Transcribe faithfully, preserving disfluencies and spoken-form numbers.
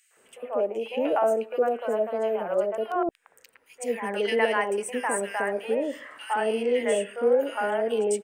होती थी और उसके बाद थोड़ा थोड़ा झाड़ होता था। झाड़ू लगाती थी साफ साफ में और ये लहसुन और